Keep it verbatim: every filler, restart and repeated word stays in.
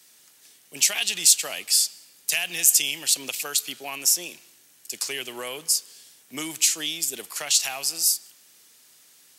When tragedy strikes, Tad and his team are some of the first people on the scene to clear the roads, move trees that have crushed houses,